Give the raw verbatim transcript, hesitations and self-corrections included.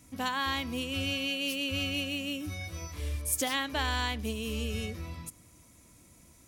by me. Stand by me.